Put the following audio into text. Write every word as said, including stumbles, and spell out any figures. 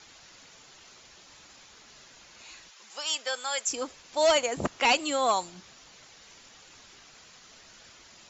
Выйду ночью в поле с конем.